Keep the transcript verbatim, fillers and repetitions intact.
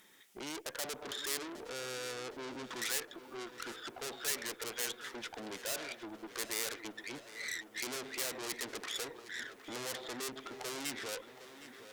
e acaba por ser uh, um, um projeto que se consegue através de fundos comunitários, do, do P D R vinte vinte, financiado a oitenta por cento, num orçamento que com I V A